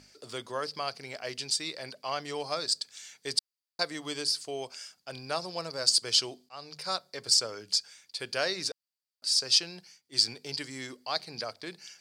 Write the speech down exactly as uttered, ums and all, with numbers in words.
The Growth Marketing Agency, and I'm your host. It's good to have you with us for another one of our special Uncut episodes. Today's session is an interview I conducted